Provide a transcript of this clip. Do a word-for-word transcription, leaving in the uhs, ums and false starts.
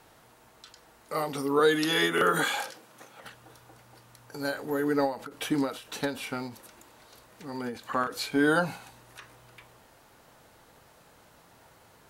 onto the radiator, and that way we don't want to put too much tension on these parts here.